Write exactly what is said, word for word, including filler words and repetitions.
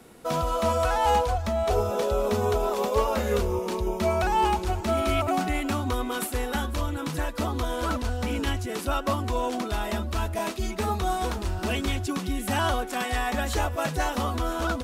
Inachezwa bongo Ulaya mpaka Kigoma, wenye chuki zao tayari washapata homa.